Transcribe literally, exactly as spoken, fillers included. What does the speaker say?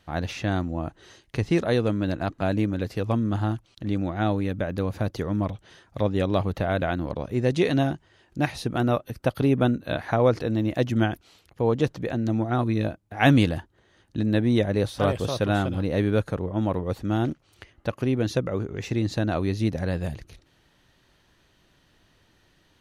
على الشام وكثير أيضا من الأقاليم التي ضمها لمعاوية بعد وفاة عمر رضي الله تعالى عنه وارضاه. إذا جئنا نحسب، أنا تقريبا حاولت أنني أجمع فوجدت بأن معاوية عمل للنبي عليه الصلاة والسلام ولأبي بكر وعمر وعثمان تقريبا سبعة وعشرين سنة أو يزيد على ذلك.